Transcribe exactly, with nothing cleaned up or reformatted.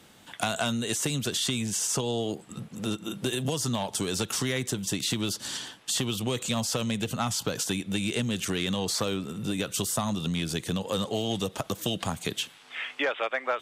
Uh, and it seems that she saw the, the, it was an art to it, as a creativity. She was she was working on so many different aspects, the the imagery and also the actual sound of the music and, and all the the full package. Yes, I think that's